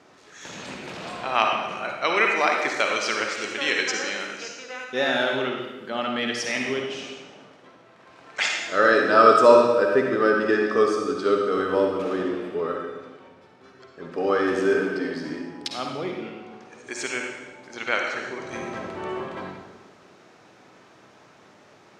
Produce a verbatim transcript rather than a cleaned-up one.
Uh, I would have liked if that was the rest of the video, to be honest. Yeah, I would have gone and made a sandwich. Alright, now it's all, I think we might be getting close to the joke that we've all been waiting for. And boy, is it a doozy. I'm waiting. Is it a, is it about crippled people?